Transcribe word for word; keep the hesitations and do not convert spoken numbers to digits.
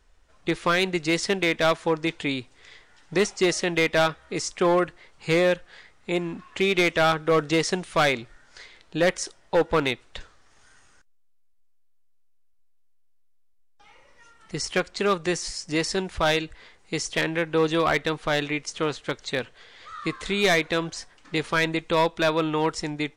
define the JSON data for the tree. This JSON data is stored here in tree data.json file. Let's open it. The structure of this JSON file is standard Dojo item file read store structure. The three items define the top level nodes in the